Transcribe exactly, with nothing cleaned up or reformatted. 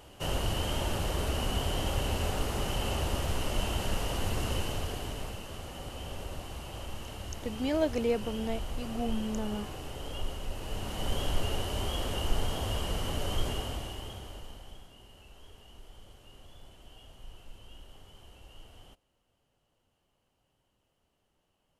Людмила Глебовна Игумнова.